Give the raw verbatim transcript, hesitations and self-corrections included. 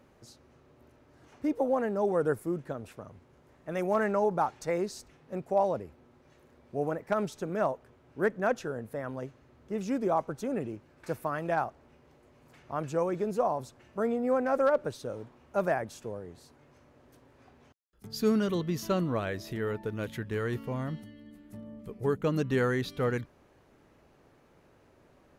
People want to know where their food comes from, and they want to know about taste and quality. Well, when it comes to milk, Rick Nutcher and family gives you the opportunity to find out. I'm Joey Gonzalez, bringing you another episode of Ag Stories. Soon it'll be sunrise here at the Nutcher Dairy Farm, but work on the dairy started